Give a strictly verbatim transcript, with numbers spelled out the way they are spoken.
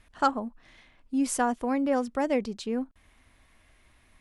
Oh, you saw Thorndale's brother, did you?